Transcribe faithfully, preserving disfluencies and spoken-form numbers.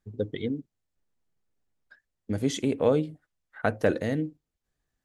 متفقين. مفيش اي اي حتى الآن